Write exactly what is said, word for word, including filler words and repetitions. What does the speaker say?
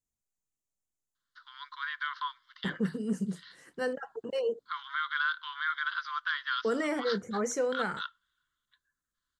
我们国内都是放五天的。那那国内呃我没有跟他，我没有跟他说代价是国内还有什么。调休呢。